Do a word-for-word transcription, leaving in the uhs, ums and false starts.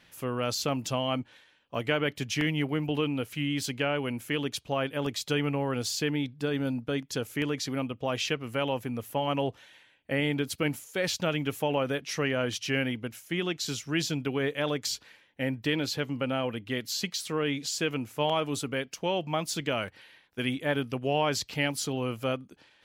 for uh, some time. I go back to junior Wimbledon a few years ago when Felix played Alex de Minaur in a semi. Demon beat uh, Felix. He went on to play Shapovalov in the final. And it's been fascinating to follow that trio's journey. But Felix has risen to where Alex and Dennis haven't been able to get. six three, seven five was about twelve months ago that he added the wise counsel of uh,